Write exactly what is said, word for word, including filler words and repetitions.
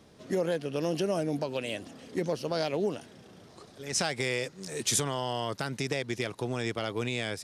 Io il reddito non ce l'ho e non pago niente, io posso pagare una. Lei sa che ci sono tanti debiti al comune di Palagonia